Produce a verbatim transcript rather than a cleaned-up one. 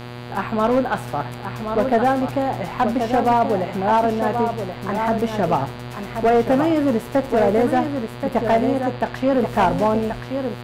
أحمر والأصفر. وكذلك حب الشباب والإحمرار الناتج عن حب الشباب. ويتميز السبكترا ليزر بتقنية التقشير الكربوني